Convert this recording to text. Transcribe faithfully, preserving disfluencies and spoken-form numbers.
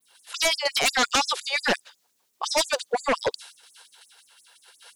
flying in air all over Europe, all over the world.